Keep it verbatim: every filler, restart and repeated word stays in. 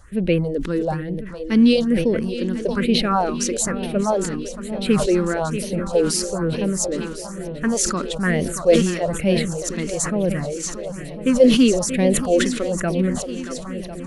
Never been in the Blue Land, and knew little even of the British Isles except for London, chiefly around Saint Paul's School of Hammersmith, and the Scotch Manse where he had occasionally spent his holidays. Even he was transported from the government's